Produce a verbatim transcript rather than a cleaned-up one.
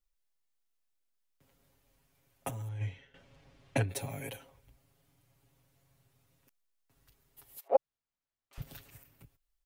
I am tired.